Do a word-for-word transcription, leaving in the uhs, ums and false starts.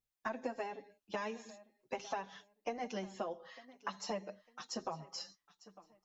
ar gyfer iaith bellach genedlaethol ateb at y bont.